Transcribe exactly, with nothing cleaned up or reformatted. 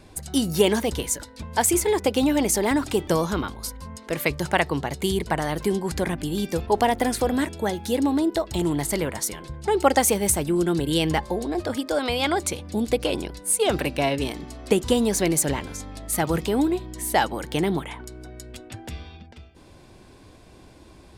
y llenos de queso. Así son los tequeños venezolanos que todos amamos. Perfectos para compartir, para darte un gusto rapidito o para transformar cualquier momento en una celebración. No importa si es desayuno, merienda o un antojito de medianoche, un tequeño siempre cae bien. Tequeños venezolanos. Sabor que une, sabor que enamora.